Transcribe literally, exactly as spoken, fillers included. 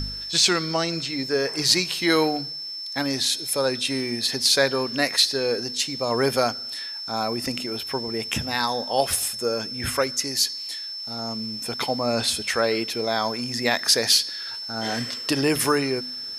Just to remind you that Ezekiel and his fellow Jews had settled next to the Chebar River. Uh, we think it was probably a canal off the Euphrates um, for commerce, for trade, to allow easy access uh, and delivery of